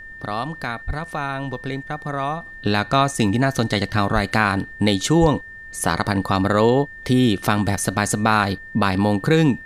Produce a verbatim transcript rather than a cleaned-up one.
พร้อมกับรับฟังบทเพลงเพราะๆแล้วก็สิ่งที่น่าสนใจจากทางรายการในช่วงสารพันความรู้ที่ฟังแบบสบายๆบ่ายโมงครึ่ง